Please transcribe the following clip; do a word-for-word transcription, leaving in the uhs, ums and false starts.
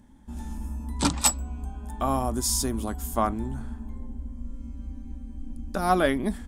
Ah, oh, this seems like fun. Darling,